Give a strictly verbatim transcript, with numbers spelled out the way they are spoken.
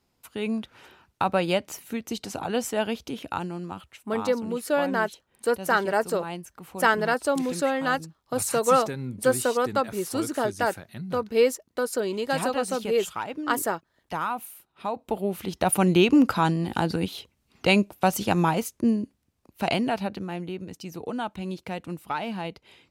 aufregend. Aber jetzt fühlt sich das alles sehr richtig an und macht Spaß. म्हणजे मुसळनाच जो चांद्राचो चांद्राचो मुसळनाच हो सगळो जो सगळो तो भेसूच घालतात तो भेस तो सैनिकाचो कसो भेस आसा darf hauptberuflich davon leben kann. Also ich denke, was sich am meisten verändert hat in meinem Leben, ist diese Unabhängigkeit und Freiheit,